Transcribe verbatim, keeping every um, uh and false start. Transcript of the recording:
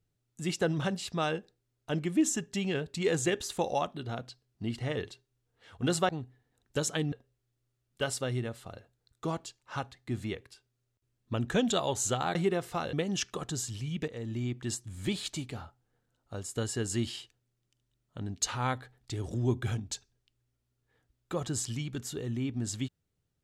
sich dann manchmal an gewisse Dinge, die er selbst verordnet hat, nicht hält. Und das war, das ein, das war hier der Fall. Gott hat gewirkt. Man könnte auch sagen, hier der Fall, Mensch, Gottes Liebe erlebt, ist wichtiger, als dass er sich einen Tag der Ruhe gönnt. Gottes Liebe zu erleben ist wichtig.